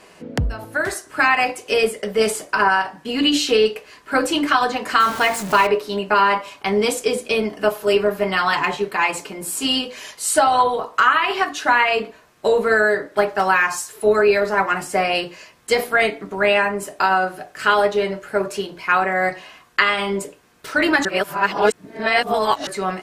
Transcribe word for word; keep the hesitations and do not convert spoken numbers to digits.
The first product is this uh, Beauty Shake Protein Collagen Complex by Bikini Bod, and this is in the flavor vanilla, as you guys can see. So I have tried over like the last four years, I want to say, different brands of collagen protein powder, and pretty much to them.